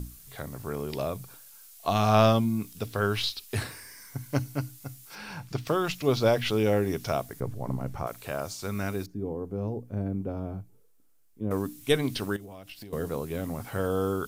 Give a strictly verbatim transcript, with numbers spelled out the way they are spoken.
kind of really love. Um, the first, the first was actually already a topic of one of my podcasts, and that is the Orville. And, uh, you know, getting to rewatch the Orville again with her